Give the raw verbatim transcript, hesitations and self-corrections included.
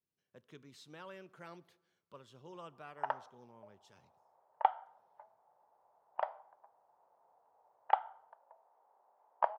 It could be smelly and cramped, but it's a whole lot better than what's going on outside.